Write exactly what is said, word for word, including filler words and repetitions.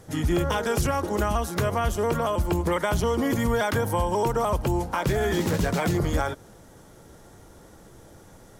I just struck on a house, you never show love. Oh. Brother, show me the way I did for hold up. Oh. I did, you can carry me and